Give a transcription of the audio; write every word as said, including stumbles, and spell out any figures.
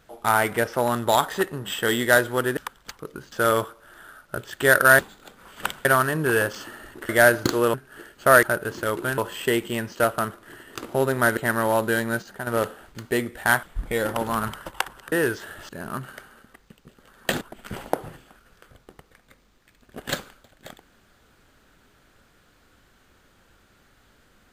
I guess I'll unbox it and show you guys what it is. So let's get right, right on into this. Okay guys, it's a little, sorry, cut this open, a little shaky and stuff. I'm holding my camera while doing this. Kind of a big pack. Here, hold on. It is down.